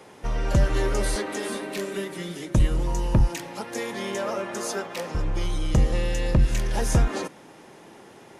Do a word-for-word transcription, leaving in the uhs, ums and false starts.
तेरी याद सताती है।